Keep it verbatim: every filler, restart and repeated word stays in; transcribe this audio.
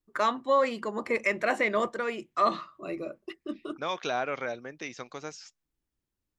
campo y como que entras en otro y, oh my God. No, claro, realmente, y son cosas